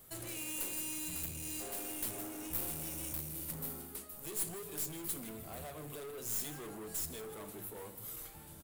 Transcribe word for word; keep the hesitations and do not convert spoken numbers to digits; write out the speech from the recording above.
This wood is new to me. I haven't played a zebra wood snare drum before.